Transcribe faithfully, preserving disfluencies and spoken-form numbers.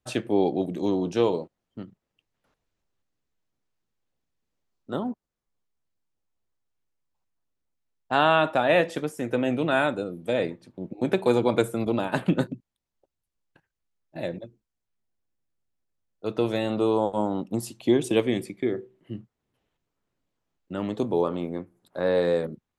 Tipo, o, o Joel? Hum. Não? Ah, tá. É, tipo assim, também do nada, velho. Tipo, muita coisa acontecendo do nada. É, mas eu tô vendo um, Insecure. Você já viu Insecure? Hum. Não, muito boa, amiga. É,